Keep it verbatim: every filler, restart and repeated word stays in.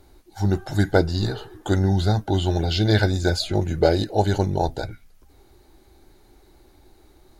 Vous ne pouvez pas dire que nous imposons la généralisation du bail environnemental.